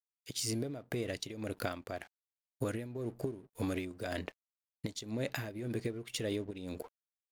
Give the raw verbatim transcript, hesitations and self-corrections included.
Ekizimbe Mapeera kiri omuri Kampala, orurembo rukuru omuri Uganda, ni kimwe aha byombeko ebirikukirayo oburingwa.